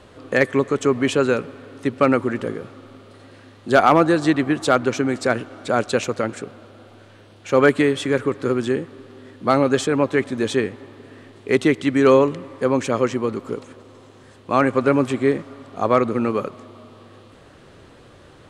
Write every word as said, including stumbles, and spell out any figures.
এক লক্ষ চব্বিশ হাজার তিপ্পান্ন কোটি টাকা, যা আমাদের জিডিপির চার দশমিক চার চার চার শতাংশ। সবাইকে স্বীকার করতে হবে যে বাংলাদেশের মতো একটি দেশে এটি একটি বিরল এবং সাহসী পদক্ষেপ। মাননীয় প্রধানমন্ত্রীকে আবারও ধন্যবাদ।